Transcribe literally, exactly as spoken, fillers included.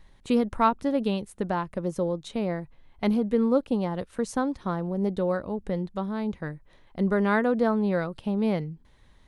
She had propped it against the back of his old chair, and had been looking at it for some time when the door opened behind her, and Bernardo del Nero came in.